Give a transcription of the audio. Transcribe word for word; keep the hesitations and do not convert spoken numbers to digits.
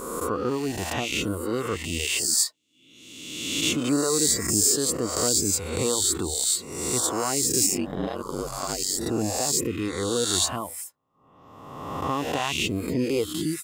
for early detection of liver conditions. You notice a consistent presence of pale stools. It's wise to seek medical advice to investigate your liver's health. Prompt action can be a key